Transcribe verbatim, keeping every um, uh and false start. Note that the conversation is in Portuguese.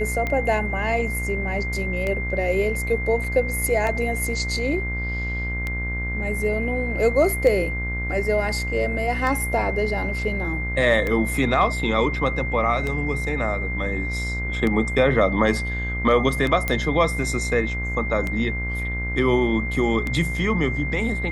só para dar mais e mais dinheiro para eles, que o povo fica viciado em assistir, mas eu não, eu gostei, mas eu acho que é meio arrastada já no final. É, o final, sim, a última temporada eu não gostei nada, mas achei muito viajado, mas, mas eu gostei bastante. Eu gosto dessa série tipo fantasia. Eu, que eu, de filme eu vi bem recentemente